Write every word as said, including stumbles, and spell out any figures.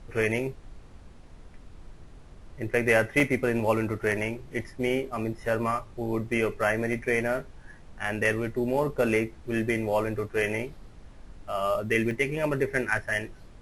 training. In fact, there are three people involved into training. It's me, Amit Sharma, who would be your primary trainer, and there will be two more colleagues who will be involved into training. Uh, they'll be taking up a different assign